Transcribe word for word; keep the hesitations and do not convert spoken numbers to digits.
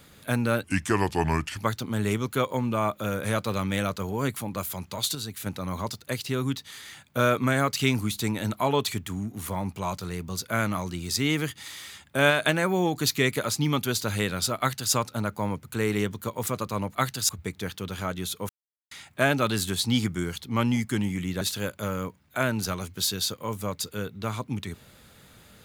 En, uh, ik ken dat dan nooit. Gebracht op mijn labelke, omdat uh, hij had dat aan mij laten horen. Ik vond dat fantastisch. Ik vind dat nog altijd echt heel goed. Uh, maar hij had geen goesting in al het gedoe van platenlabels en al die gezever. Uh, en hij wou ook eens kijken, als niemand wist dat hij daar achter zat en dat kwam op een klein labelke, of dat dat dan op achter gepikt werd door de radios. Of... En dat is dus niet gebeurd. Maar nu kunnen jullie luisteren uh, en zelf beslissen of dat, uh, dat had moeten gebeuren.